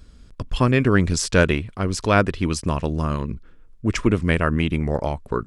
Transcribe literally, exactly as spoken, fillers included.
Upon entering his study, I was glad that he was not alone, which would have made our meeting more awkward.